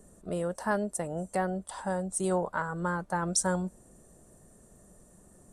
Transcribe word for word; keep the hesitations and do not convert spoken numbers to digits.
秒吞整根香蕉阿媽擔心